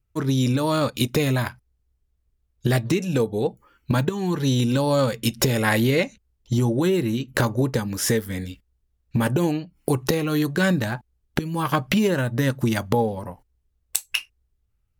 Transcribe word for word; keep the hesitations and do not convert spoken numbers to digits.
ori loyo itela. Ladit lobo madong ori loyo itela ye Yoweri Kaguta Museveni madong otelo Uganda pi mwaka pyera adek wi aboro.